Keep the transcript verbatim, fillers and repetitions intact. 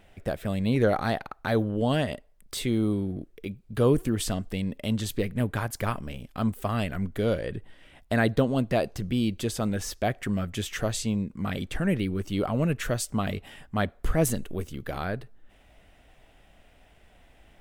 like that feeling either. I, I want to go through something and just be like, no, God's got me. I'm fine. I'm good. And I don't want that to be just on the spectrum of just trusting my eternity with you. I want to trust my my present with you, God.